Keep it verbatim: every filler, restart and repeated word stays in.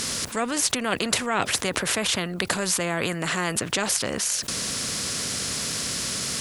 Robbers do not interrupt their profession because they are in the hands of justice.